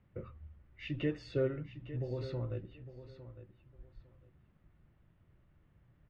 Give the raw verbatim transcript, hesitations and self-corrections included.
Chiquette, seule, brossant un habit.